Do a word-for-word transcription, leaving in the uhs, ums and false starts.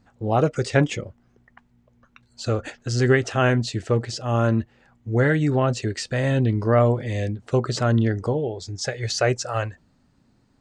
a lot of potential. So this is a great time to focus on where you want to expand and grow, and focus on your goals and set your sights on